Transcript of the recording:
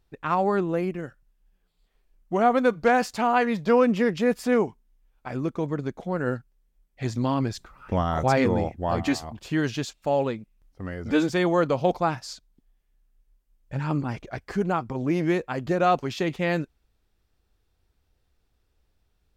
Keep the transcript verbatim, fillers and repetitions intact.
An hour later, we're having the best time. He's doing jiu-jitsu. I look over to the corner. His mom is crying wow, quietly. Cool. Wow. Like just tears just falling. It's amazing. Doesn't say a word the whole class. And I'm like, I could not believe it. I get up, we shake hands.